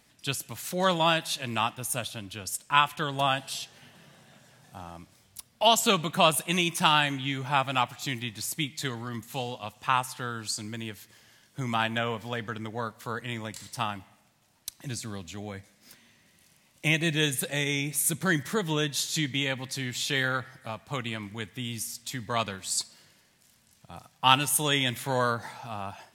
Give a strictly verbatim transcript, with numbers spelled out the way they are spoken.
just before lunch and not the session just after lunch. Um, also because anytime you have an opportunity to speak to a room full of pastors, and many of whom I know have labored in the work for any length of time, it is a real joy. And it is a supreme privilege to be able to share a podium with these two brothers. Uh, honestly, and for uh,